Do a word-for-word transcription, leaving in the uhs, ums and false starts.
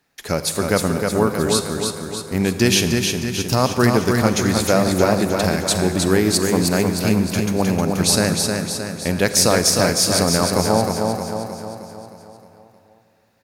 Cuts for government workers. In addition, the top rate of the country's value-added tax will be raised from nineteen to twenty-one percent, and excise taxes on alcohol